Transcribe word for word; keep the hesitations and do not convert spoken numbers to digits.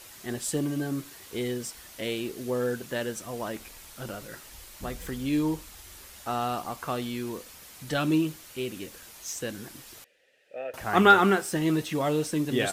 and a synonym is a word that is alike another. Like for you, uh, I'll call you dummy, idiot. Synonyms. Uh, I'm not. I'm not saying that you are those things. I'm yeah. just